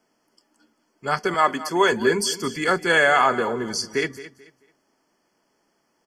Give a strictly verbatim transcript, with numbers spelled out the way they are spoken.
Nach dem Abitur in Linz studierte er an der Universität.